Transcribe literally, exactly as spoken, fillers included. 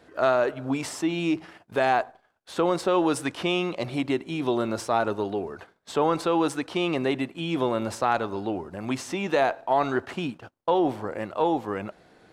uh, we see that so-and-so was the king and he did evil in the sight of the Lord. So-and-so was the king and they did evil in the sight of the Lord. And we see that on repeat over and over and